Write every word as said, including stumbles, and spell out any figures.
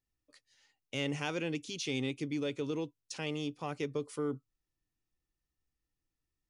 and have it in a keychain. It could be like a little tiny pocketbook for